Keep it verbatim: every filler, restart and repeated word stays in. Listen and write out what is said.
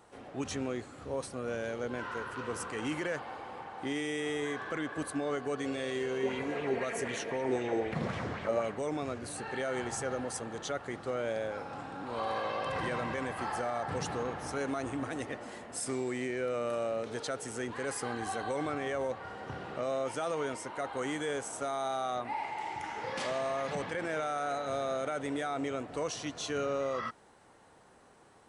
Učimo ih osnove, elemente fudbalske igre i prvi put smo ove godine ubacili školu golmana gdje su se prijavili sedam osam dečaka i to je jedan benefit za, pošto sve manje i manje su i dečaci zainteresovani za golmane i evo zadovoljan sam kako ide. Sa od trenera radim ja, Milan Tošić.